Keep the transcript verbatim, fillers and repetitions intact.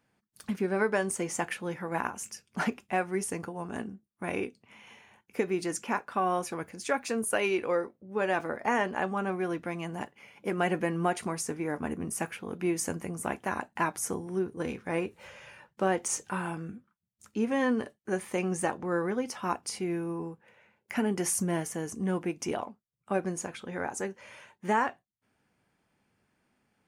if you've ever been, say, sexually harassed, like every single woman, right? It could be just cat calls from a construction site or whatever. And I want to really bring in that it might have been much more severe. It might have been sexual abuse and things like that. Absolutely, right? But um, even the things that we're really taught to kind of dismiss as no big deal. Oh, I've been sexually harassed. Like, that